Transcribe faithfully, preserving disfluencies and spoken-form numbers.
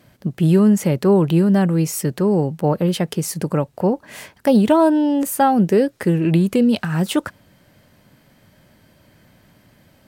비욘세도 리오나 루이스도 뭐 엘리샤 키스도 그렇고 약간 이런 사운드, 그 리듬이 아주